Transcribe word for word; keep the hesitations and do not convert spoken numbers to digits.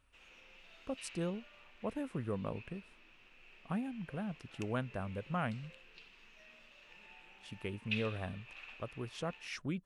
But still, whatever your motive, I am glad that you went down that mine." She gave me her hand, but with such sweet